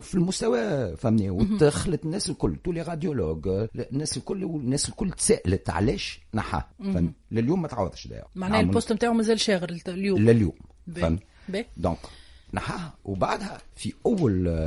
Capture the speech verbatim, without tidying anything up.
في المستوى فهمني. ودخلت الناس الكل تولي راديولوج، الناس الكل والناس الكل تسألت علاش نحى. لليوم ما تعوضش ده معناه البوست نتاعو مازال شاغل اليوم لليوم فهمت. دونك نحى وبعدها في اول